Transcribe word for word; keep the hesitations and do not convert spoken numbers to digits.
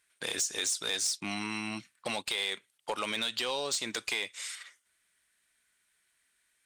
Es, es, es mm, como que, por lo menos yo siento que